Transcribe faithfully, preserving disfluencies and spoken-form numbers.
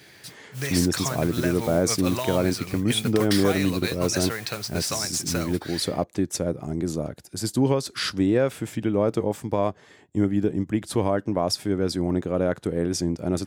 mindestens alle wieder dabei sind. Gerade Entwickler müssen da ja mehr oder minder dabei sein. Also es ist immer wieder große Update-Zeit angesagt. Es ist durchaus schwer für viele Leute offenbar immer wieder im Blick zu halten, was für Versionen gerade aktuell sind. Einerseits